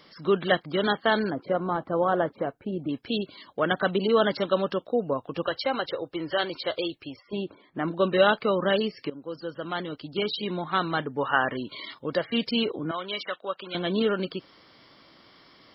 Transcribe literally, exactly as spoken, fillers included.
Goodluck Jonathan na chama tawala cha P D P wanakabiliwa na changamoto kubwa kutoka chama cha upinzani cha A P C na mgombea wake wa urais, kiongozi wa zamani wa kijeshi Muhammad Buhari. Utafiti unaonyesha kuwa kinyang'anyiro ni